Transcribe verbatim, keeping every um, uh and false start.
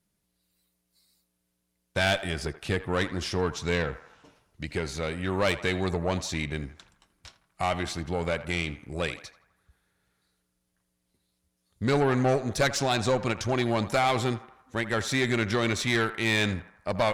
That is a kick right in the shorts there, because uh, you're right, they were the one seed and obviously blow that game late. Miller and Moulton text lines open at twenty-one thousand. Frank Garcia going to join us here in about